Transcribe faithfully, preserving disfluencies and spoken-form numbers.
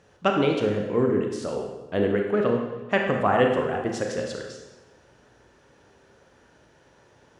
But nature had ordered it so, and in requital had provided for rapid successors.